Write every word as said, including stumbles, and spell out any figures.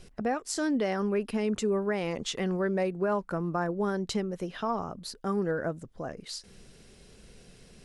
About sundown, we came to a ranch and were made welcome by one Timothy Hobbs, owner of the place.